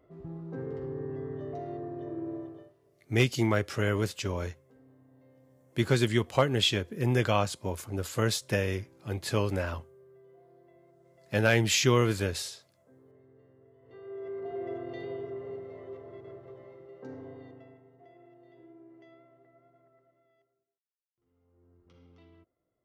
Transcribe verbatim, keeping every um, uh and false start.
Making my prayer with joy, because of your partnership in the gospel from the first day until now. And I am sure of this,